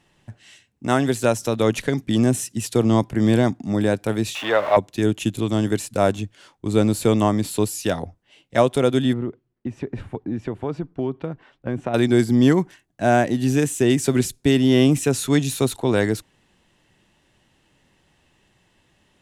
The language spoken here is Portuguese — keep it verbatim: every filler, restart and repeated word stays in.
na Universidade Estadual de Campinas e se tornou a primeira mulher travesti a obter o título na universidade usando o seu nome social. É autora do livro E Se, e Se Eu Fosse Puta, lançado em dois mil e dezesseis, sobre experiência sua e de suas colegas.